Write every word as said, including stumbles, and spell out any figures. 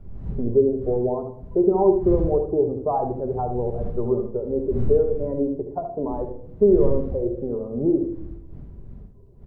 When you get in for one, they can always throw more tools inside because it has a little extra room. So it makes it very handy to customize to your own taste and your own use.